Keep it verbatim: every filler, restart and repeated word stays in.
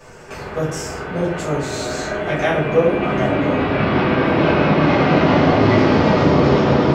But no choice. I gotta go, I gotta go.